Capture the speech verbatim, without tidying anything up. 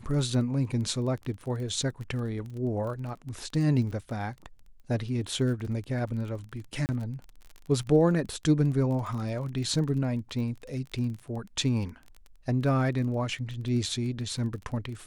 President Lincoln selected for his Secretary of War, notwithstanding the fact that he had served in the cabinet of Buchanan, was born at Steubenville, Ohio, December nineteenth, eighteen fourteen, and died in Washington, D C, December twenty-first.